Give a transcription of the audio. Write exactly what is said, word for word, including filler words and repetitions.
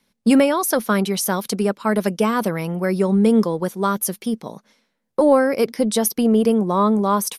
You may also find yourself to be a part of a gathering where you'll mingle with lots of people. Or it could just be meeting long-lost